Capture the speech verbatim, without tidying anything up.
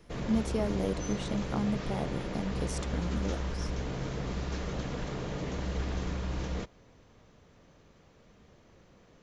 Mitya laid Grushenka on the bed and kissed her on the lips.